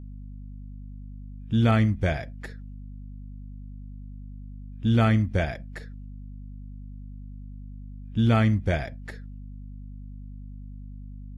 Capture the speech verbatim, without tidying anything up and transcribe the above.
line back, line back, line back.